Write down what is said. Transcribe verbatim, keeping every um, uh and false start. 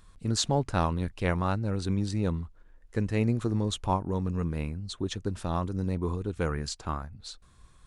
In a small town near Kerman there is a museum containing for the most part Roman remains which have been found in the neighborhood at various times.